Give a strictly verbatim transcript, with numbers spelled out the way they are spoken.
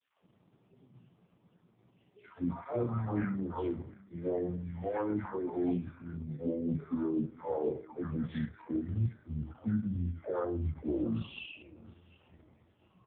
including time goals.